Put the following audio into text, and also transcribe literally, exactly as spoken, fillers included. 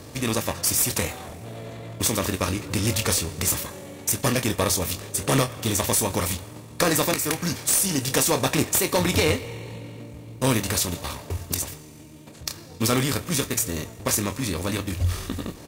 Puis de nos enfants, c'est sur terre. Nous sommes en train de parler de l'éducation des enfants. C'est pendant que les parents sont à vie. C'est pendant que les enfants sont encore à vie. Quand les enfants ne seront plus, si l'éducation a bâclé, c'est compliqué, hein? Oh, l'éducation des parents, des enfants. Nous allons lire plusieurs textes, pas seulement plusieurs, on va lire deux.